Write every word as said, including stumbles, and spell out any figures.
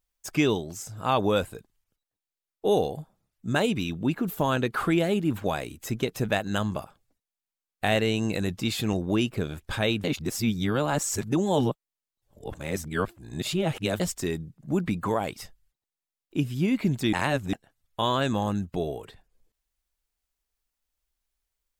skills are worth it. Or maybe we could find a creative way to get to that number. Adding an additional week of paid would be great. If you can do that, I'm on board.